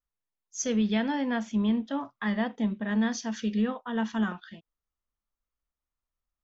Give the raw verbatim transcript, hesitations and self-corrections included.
Sevillano de nacimiento, a edad temprana se afilió a la Falange.